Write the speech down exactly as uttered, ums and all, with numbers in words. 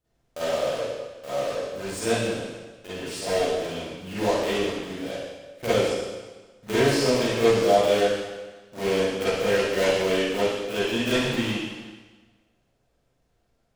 uh, uh, resentment in your soul, and you are able to do that. Because there's so many coaches out there when the players graduate, but they can be